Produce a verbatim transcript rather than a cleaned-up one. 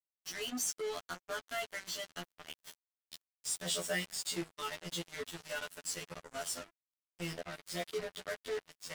Dream School alumni version of life. Special thanks to my engineer, Juliana Fonseca Olesa, and our executive director, executive